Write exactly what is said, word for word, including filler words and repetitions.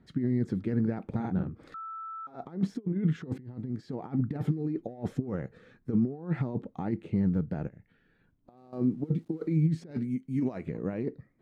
experience of getting that platinum. Uh, I'm still new to trophy hunting, so I'm definitely all for it. The more help I can, the better. Um, what, what you said, you, you like it, right?